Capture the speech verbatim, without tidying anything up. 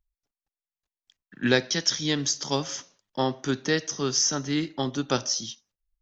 La quatrième strophe en peut être scindée en deux parties.